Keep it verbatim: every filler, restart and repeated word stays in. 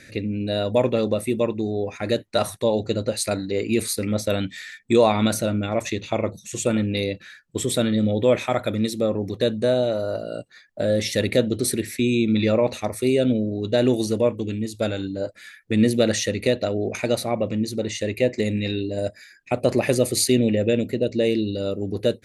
لكن برضه هيبقى فيه برضه حاجات اخطاء وكده تحصل، يفصل مثلا، يقع مثلا، ما يعرفش يتحرك. خصوصا ان خصوصا ان موضوع الحركه بالنسبه للروبوتات ده، آه، آه، الشركات بتصرف فيه مليارات حرفيا، وده لغز برضه بالنسبه لل بالنسبه للشركات، او حاجه صعبه بالنسبه للشركات، لان ال... حتى تلاحظها في الصين واليابان وكده، تلاقي الروبوتات